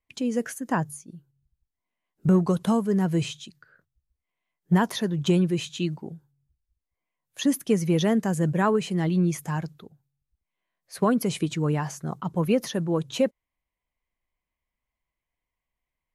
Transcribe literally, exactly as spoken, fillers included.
Bardziej z ekscytacji. Był gotowy na wyścig. Nadszedł dzień wyścigu. Wszystkie zwierzęta zebrały się na linii startu. Słońce świeciło jasno, a powietrze było ciepłe.